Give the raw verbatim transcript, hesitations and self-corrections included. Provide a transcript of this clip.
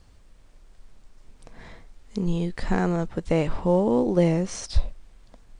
And you come up with a whole list